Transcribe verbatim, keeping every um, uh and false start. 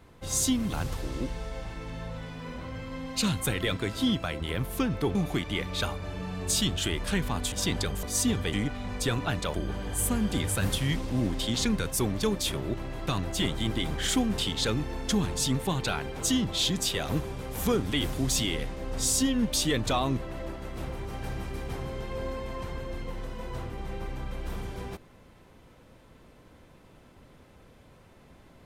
新蓝图。站在两个一百年奋斗都会点上，沁水开发区县政府县委局将按照三电三居五提升的总要求，党建引领双提升，转型发展进十强，奋力谱写新篇章。